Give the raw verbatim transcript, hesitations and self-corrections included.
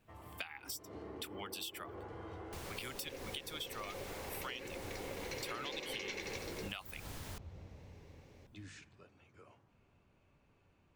fast towards his truck. We go to we get to his truck, frantic. Turn on the key, nothing. You should let me go.